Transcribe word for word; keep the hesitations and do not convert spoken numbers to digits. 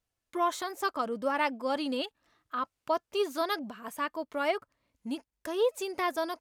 प्रशंसकहरूद्वारा गरिने आपत्तिजनक भाषाको प्रयोग निकै चिन्ताजनक